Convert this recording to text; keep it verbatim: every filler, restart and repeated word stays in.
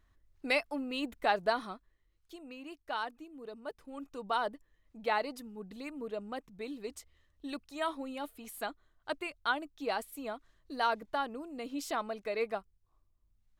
ਮੈਂ ਉਮੀਦ ਕਰਦਾ ਹਾਂ ਕੀ ਮੇਰੀ ਕਾਰ ਦੀ ਮੁਰੰਮਤ ਹੋਣ ਤੋਂ ਬਾਅਦ ਗ਼ੈਰੇਜ ਮੁੱਢਲੇ ਮੁਰੰਮਤ ਬਿੱਲ ਵਿੱਚ ਲੁਕੀਆਂ ਹੋਈਆਂ ਫੀਸਾਂ ਅਤੇ ਅਣਕੀਆਸੀਆਂ ਲਾਗਤਾਂ ਨੂੰ ਨਹੀਂ ਸ਼ਾਮਲ ਕਰੇਗਾ।